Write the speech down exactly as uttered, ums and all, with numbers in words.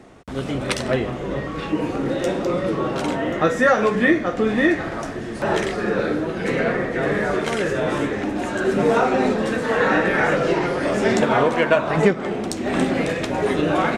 दो तीन आइए। हंसिए अनूप जी, अतुल जी। Thank you.